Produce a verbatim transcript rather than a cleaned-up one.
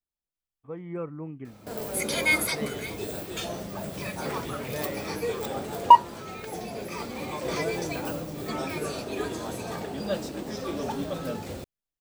غير لون جلدي.